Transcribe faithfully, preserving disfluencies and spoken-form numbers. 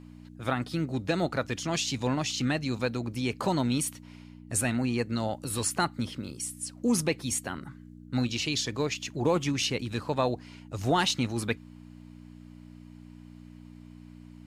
W rankingu demokratyczności i wolności mediów według The Economist zajmuje jedno z ostatnich miejsc – Uzbekistan. Mój dzisiejszy gość urodził się i wychował właśnie w Uzbekistanie.